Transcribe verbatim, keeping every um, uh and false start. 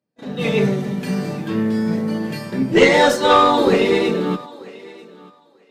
There's no way.